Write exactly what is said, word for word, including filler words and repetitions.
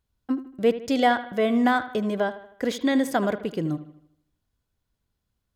വെറ്റില, വെണ്ണ എന്നിവ കൃഷ്ണനു സമർപ്പിക്കുന്നു.